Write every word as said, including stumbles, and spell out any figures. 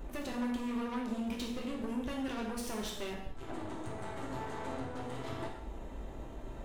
Макеевалган кийинки четтерге буюм тайындырга көз салышты.